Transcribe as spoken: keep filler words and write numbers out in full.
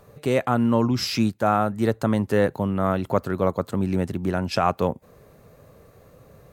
che hanno l'uscita direttamente con il quattro virgola quattro millimetri bilanciato.